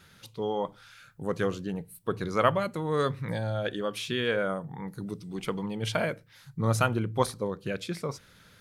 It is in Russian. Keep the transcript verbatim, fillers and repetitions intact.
что вот я уже денег в покере зарабатываю, и вообще как будто бы учеба мне мешает. Но на самом деле после того, как я отчислился,